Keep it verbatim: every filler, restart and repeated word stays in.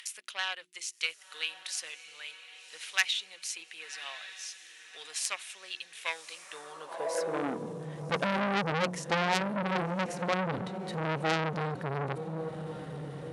The cloud of this death gleamed certainly, the flashing of Sepia's eyes, or the softly enfolding dawn of her smile. But only the next day, the next moment, to move on darker than before.